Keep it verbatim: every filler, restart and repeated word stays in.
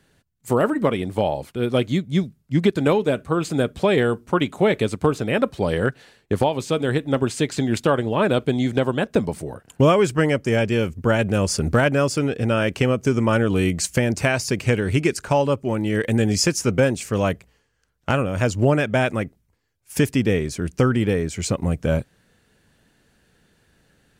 for everybody involved. Like you, you, you get to know that person, that player, pretty quick as a person and a player. If all of a sudden they're hitting number six in your starting lineup and you've never met them before. Well, I always bring up the idea of Brad Nelson. Brad Nelson and I came up through the minor leagues. Fantastic hitter. He gets called up one year and then he sits the bench for like, I don't know, has one at bat in like fifty days or thirty days or something like that.